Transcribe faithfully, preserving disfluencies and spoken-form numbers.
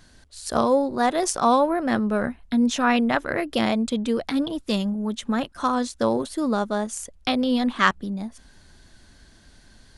So let us all remember and try never again to do anything which might cause those who love us any unhappiness.